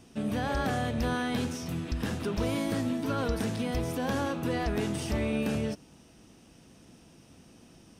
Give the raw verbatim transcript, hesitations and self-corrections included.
The night, the wind blows against the barren trees.